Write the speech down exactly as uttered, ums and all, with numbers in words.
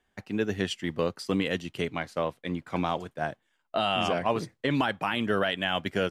into the history books. Let me educate myself. And you come out with that. Uh, exactly. I was in my binder right now because